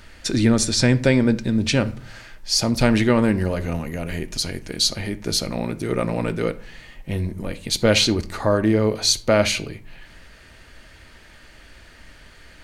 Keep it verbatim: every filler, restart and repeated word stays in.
So, you know, it's the same thing in the in the gym. Sometimes you go in there and you're like, oh my God, I hate this, I hate this, I hate this, I don't want to do it, I don't want to do it. And like, especially with cardio, especially,